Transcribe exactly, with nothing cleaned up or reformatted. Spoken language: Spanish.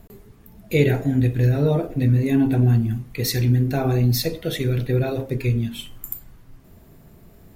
Era un depredador de mediano tamaño, que se alimentaba de insectos y vertebrados pequeños.